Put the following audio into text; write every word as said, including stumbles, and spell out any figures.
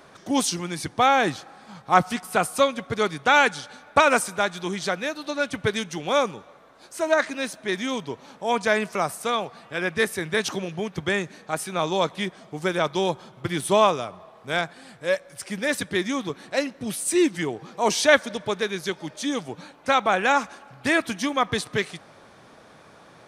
cursos municipais, a fixação de prioridades para a cidade do Rio de Janeiro durante o período de um ano. Será que nesse período, onde a inflação ela é descendente, como muito bem assinalou aqui o vereador Brizola, né, é, que nesse período é impossível ao chefe do Poder Executivo trabalhar dentro de uma perspectiva